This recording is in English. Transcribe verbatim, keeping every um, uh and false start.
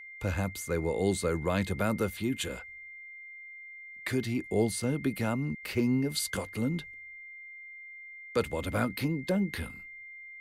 Perhaps they were also right about the future. Could he also become King of Scotland? But what about King Duncan?